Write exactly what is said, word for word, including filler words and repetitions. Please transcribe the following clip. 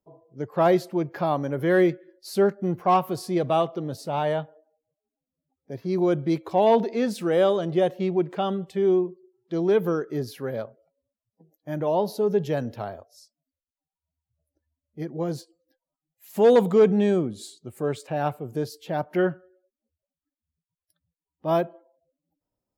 the Christ would come, and a very certain prophecy about the Messiah, that He would be called Israel, and yet He would come to deliver Israel, and also the Gentiles. It was full of good news, the first half of this chapter. But